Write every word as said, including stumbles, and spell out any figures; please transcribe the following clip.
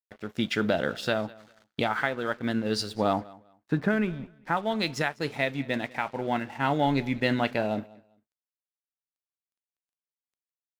feature better. So yeah, I highly recommend those as well. So Tony, how long exactly have you been at Capital One, and how long have you been like a